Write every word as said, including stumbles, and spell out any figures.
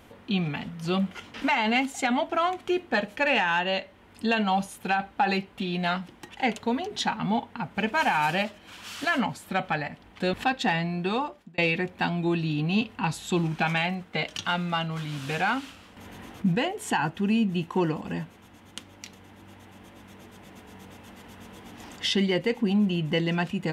in mezzo. Bene, siamo pronti per creare la nostra palettina e cominciamo a preparare la nostra palette facendo dei rettangolini assolutamente a mano libera, ben saturi di colore. Scegliete quindi delle matite